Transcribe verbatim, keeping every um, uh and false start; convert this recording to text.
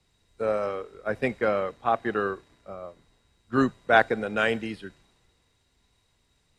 uh, I think, a popular uh, group back in the nineties or